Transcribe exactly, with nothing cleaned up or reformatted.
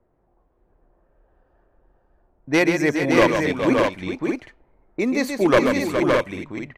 There is a pool of liquid. In this pool of liquid,